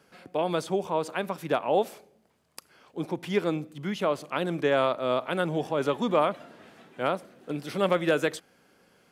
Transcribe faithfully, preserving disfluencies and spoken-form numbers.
bauen wir das Hochhaus einfach wieder auf und kopieren die Bücher aus einem der äh, anderen Hochhäuser rüber. Ja, und schon haben wir wieder sechs.